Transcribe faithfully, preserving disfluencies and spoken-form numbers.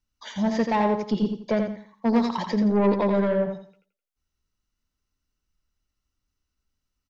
Хаҥа сытаабыт киһиттэн олох атын уол олороро